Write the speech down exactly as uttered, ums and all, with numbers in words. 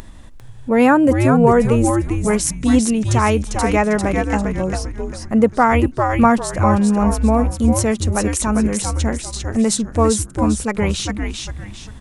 whereon the two worthies were speedily tied together by the elbows, and the party marched on once more in search of Alexander's church and the supposed conflagration.